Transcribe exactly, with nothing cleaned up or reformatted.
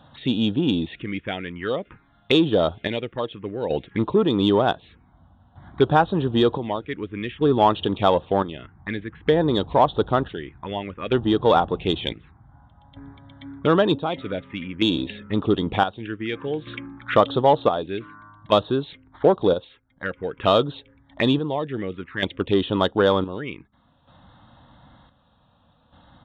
C E Vs can be found in Europe, Asia, and other parts of the world, including the U S. The passenger vehicle market was initially launched in California and is expanding across the country along with other vehicle applications. There are many types of F C E Vs, including passenger vehicles, trucks of all sizes, buses, forklifts, airport tugs, and even larger modes of transportation like rail and marine.